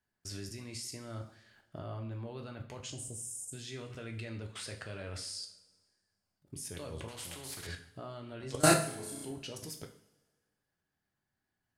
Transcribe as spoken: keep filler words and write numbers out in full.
звезди наистина а, не мога да не почна с живата легенда Хосе Карерас. Той е просто... А, нали, той, знаете, той участва в спектакъл.